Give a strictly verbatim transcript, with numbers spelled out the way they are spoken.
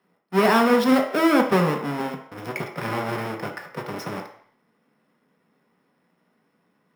je ale že úplne iný. Vždy, keď prehovorím, tak potom sa ma